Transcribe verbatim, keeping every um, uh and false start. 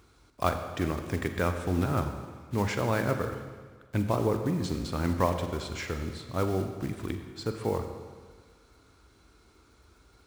I do not think it doubtful now, nor shall I ever, and by what reasons I am brought to this assurance I will briefly set forth.